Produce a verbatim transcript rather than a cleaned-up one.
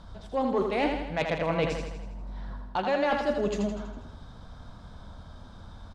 उसको हम बोलते हैं मैकेट्रॉनिक्स। अगर मैं आपसे पूछूं